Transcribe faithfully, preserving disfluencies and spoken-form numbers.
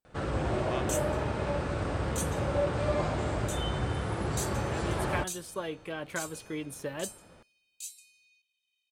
It's kind of just like uh, Travis Green said.